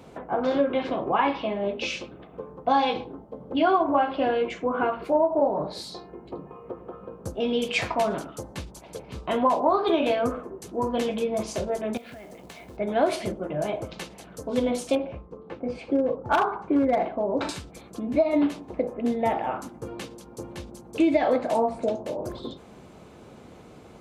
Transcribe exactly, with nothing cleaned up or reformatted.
a little different Y carriage, but your Y carriage will have four holes in each corner. And what we're gonna do, we're gonna do this a little different than most people do it. We're gonna stick the screw up through that hole, and then put the nut on. Do that with all four holes.